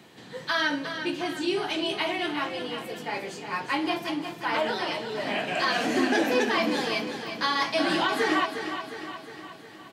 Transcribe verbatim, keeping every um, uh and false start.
Um, because you, I mean, I don't know how many subscribers you have. I'm guessing five million. Um, let's say five million. Uh, and you also have